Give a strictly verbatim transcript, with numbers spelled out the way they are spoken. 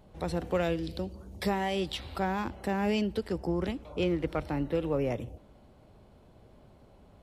pasar por alto cada hecho, cada, cada evento que ocurre en el departamento del Guaviare.